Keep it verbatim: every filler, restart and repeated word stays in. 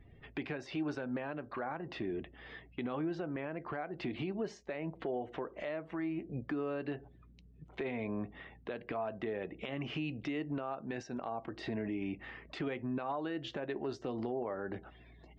because he was a man of gratitude. You know, he was a man of gratitude. He was thankful for every good thing that God did. And he did not miss an opportunity to acknowledge that it was the Lord